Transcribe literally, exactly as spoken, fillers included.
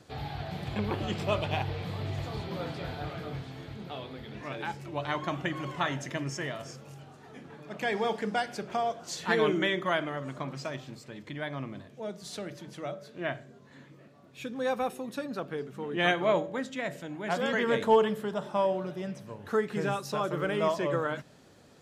What you got there? Oh, look at it. Right, uh, well, how come people have paid to come and see us? Okay, welcome back to part two. Hang on, me and Graham are having a conversation, Steve. Can you hang on a minute? Well, sorry to interrupt. Yeah. Shouldn't we have our full teams up here before we... Yeah, well, where's Jeff and where's Creaky? Have you been recording through the whole of the interval? Creaky's outside with an e-cigarette.